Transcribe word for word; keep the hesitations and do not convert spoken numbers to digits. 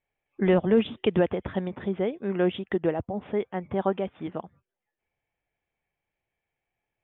Leur logique doit être maîtrisée, une logique de la pensée interrogative.